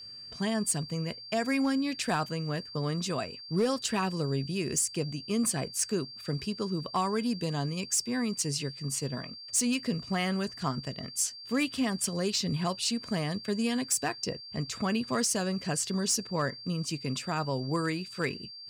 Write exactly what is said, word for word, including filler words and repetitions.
Plan something that everyone you're traveling with will enjoy. Real traveler reviews give the inside scoop from people who've already been on the experiences you're considering, so you can plan with confidence. Free cancellation helps you plan for the unexpected, and twenty-four seven customer support means you can travel worry-free.